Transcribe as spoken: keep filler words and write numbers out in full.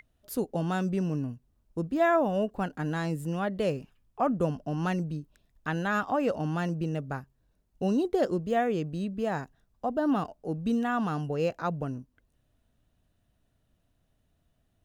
to ɔman bi mu no, obiara wɔ ho kwan anaa nzinua dɛ ɔdɔm ɔman bi anaa ɔyɛ ɔman bi ne ba. Onyi dɛ obiara yɛ biribi a ɔbɛma obi na amambɔyɛ abɔ no.